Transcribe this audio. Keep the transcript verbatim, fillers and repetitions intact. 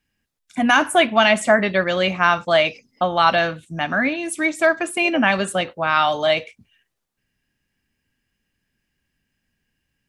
and that's like when I started to really have like a lot of memories resurfacing. And I was like, wow, like